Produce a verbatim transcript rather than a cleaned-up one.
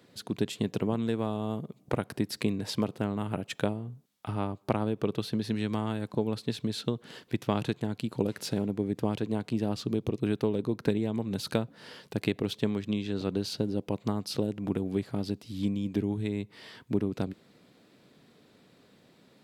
skutečně trvanlivá, prakticky nesmrtelná hračka a právě proto si myslím, že má jako vlastně smysl vytvářet nějaký kolekce, jo, nebo vytvářet nějaký zásoby, protože to Lego, který já mám dneska, tak je prostě možný, že za deset, za patnáct let budou vycházet jiný druhy, budou tam